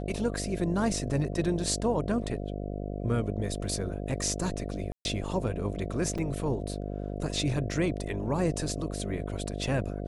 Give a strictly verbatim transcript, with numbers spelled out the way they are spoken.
It looks even nicer than it did in the store, don't it? Murmured Miss Priscilla ecstatically as she hovered over the glistening folds that she had draped in riotous luxury across the chairback.